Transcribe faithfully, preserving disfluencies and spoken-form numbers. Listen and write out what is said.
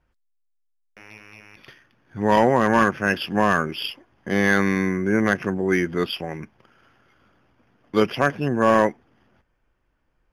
Well, I'm Artifacts Mars, and you're not going to believe this one. They're talking about